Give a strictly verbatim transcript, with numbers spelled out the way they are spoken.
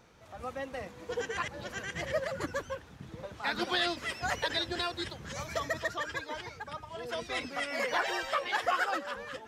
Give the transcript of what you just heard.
Kalma bente. Gago pa yun! Tagalin nyo na ako dito! Zombie to, zombie! Baka makulang zombie!